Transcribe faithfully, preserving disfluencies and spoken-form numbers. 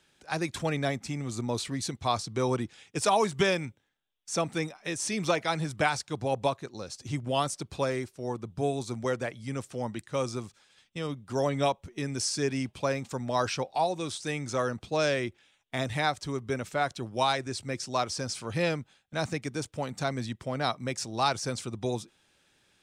I think twenty nineteen was the most recent possibility. It's always been something, it seems like, on his basketball bucket list. He wants to play for the Bulls and wear that uniform because of, you know, growing up in the city, playing for Marshall. All those things are in play and have to have been a factor why this makes a lot of sense for him. And I think at this point in time, as you point out, it makes a lot of sense for the Bulls.